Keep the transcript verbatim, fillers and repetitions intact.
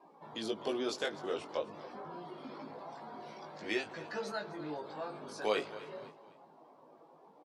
И за първия сняг тогава ще падне. Вие? Какъв знак би било това? Кой?